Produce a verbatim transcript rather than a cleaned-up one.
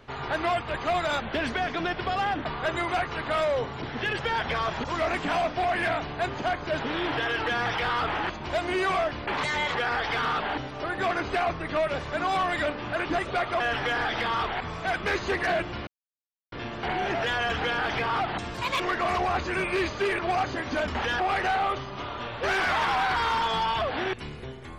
And North Dakota. Dennis Beckham met de bal aan. En New Mexico. Dennis Beckham. We're going to California and Texas. Dennis Beckham. And New York. Dennis Beckham. We're going to South Dakota and Oregon. And it takes back to Dennis Beckham. And Michigan. Dennis Beckham. And we're going to Washington, D C and Washington. White House.